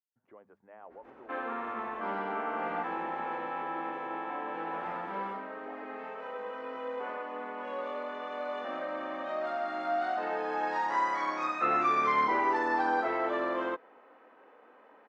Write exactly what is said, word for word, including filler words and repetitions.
Joins us now. Welcome to